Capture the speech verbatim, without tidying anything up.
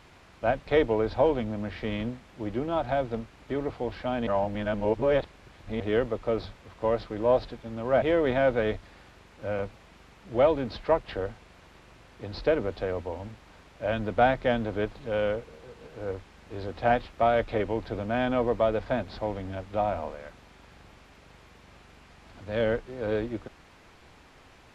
That cable is holding the machine. We do not have the beautiful shiny here because, of course, we lost it in the wreck. Here we have a uh, welded structure instead of a tailbone, and the back end of it uh, uh, is attached by a cable to the man over by the fence holding that dial there. There uh, you can